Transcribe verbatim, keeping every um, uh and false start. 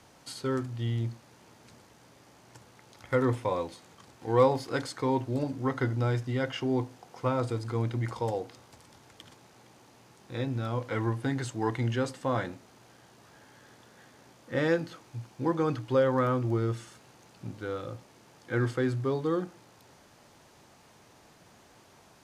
insert the header files, or else Xcode won't recognize the actual class that's going to be called. And now everything is working just fine. And we're going to play around with the interface builder